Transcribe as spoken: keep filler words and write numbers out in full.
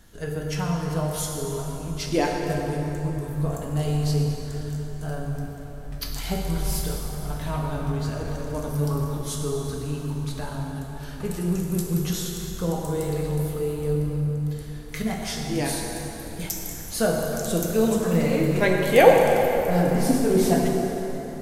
If a child is of school age, yeah. then we, we've got an amazing um, headmaster. I can't remember his name, at one of the local schools, and he comes down. And it, we, we, we've just got really lovely um, connections. Yeah. yeah. So, so the girls come in. Thank you. Uh, this is the reception.